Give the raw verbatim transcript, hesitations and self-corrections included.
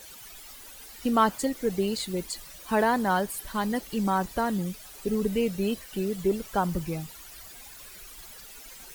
ਹਿਮਾਚਲ ਪ੍ਰਦੇਸ਼ ਵਿੱਚ ਹੜ੍ਹਾਂ ਨਾਲ ਸਥਾਨਕ ਇਮਾਰਤਾਂ ਨੂੰ ਰੁੜ੍ਹਦੇ ਦੇਖ ਕੇ ਦਿਲ ਕੰਬ ਗਿਆ।